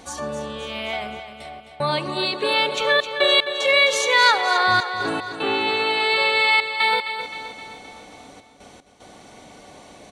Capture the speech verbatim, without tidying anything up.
我已变成一只小